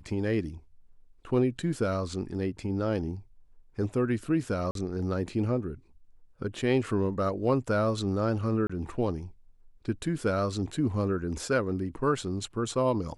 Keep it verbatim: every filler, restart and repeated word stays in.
eighteen eighty, twenty-two thousand in eighteen ninety, and thirty-three thousand in nineteen hundred, a change from about one thousand nine hundred twenty to two thousand two hundred seventy persons per sawmill.